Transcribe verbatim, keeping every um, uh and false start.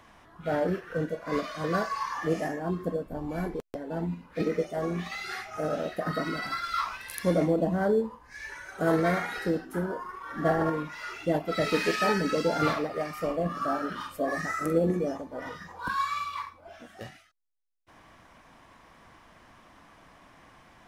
baik untuk anak-anak di dalam, terutama di dalam pendidikan eh, keagamaan. Mudah-mudahan anak, cucu, dan yang kita titipkan menjadi anak-anak yang soleh dan solehah. Amin ya rabbal alamin.